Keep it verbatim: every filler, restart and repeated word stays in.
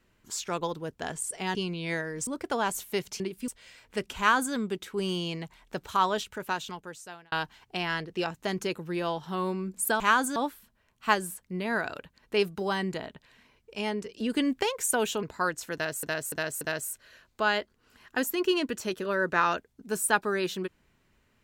struggled with this and years. Look at the last fifteen. If you, the chasm between the polished professional persona and the authentic, real home self has narrowed. They've blended. And you can thank social parts for this, this, this, this. But I was thinking in particular about the separation between